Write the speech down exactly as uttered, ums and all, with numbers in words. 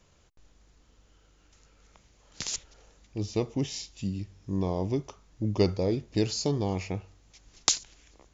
запусти навык угадай персонажа